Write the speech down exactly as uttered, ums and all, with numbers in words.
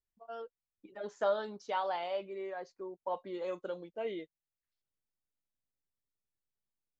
e dançante, alegre. Acho que o pop entra muito aí.